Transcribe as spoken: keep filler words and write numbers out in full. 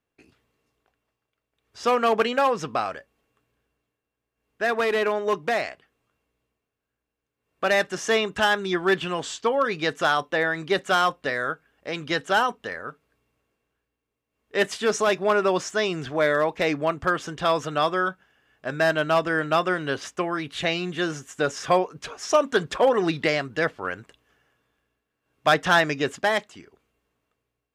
So nobody knows about it. That way they don't look bad. But at the same time, the original story gets out there and gets out there and gets out there. It's just like one of those things where, okay, one person tells another, and then another, another, and the story changes. It's this whole, something totally damn different by the time it gets back to you.